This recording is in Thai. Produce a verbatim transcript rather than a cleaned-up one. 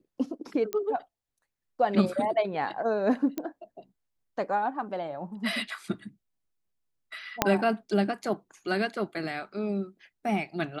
คิดแบบกว่านี้อะไรเงี้ยเออ แต่ก็ทำไปแล้ว ใช่ แล้วก็แล้วก็จบแล้วก็จบไปแล้ว เออ แปลกเหมือน